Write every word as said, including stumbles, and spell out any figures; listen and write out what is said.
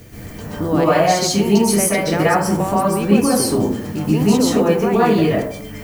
No oeste, vinte e sete graus em Foz do Iguaçu e vinte e oito em Guaíra.